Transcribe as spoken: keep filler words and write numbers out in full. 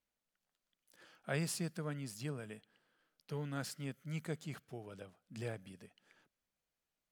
А если этого не сделали, то у нас нет никаких поводов для обиды.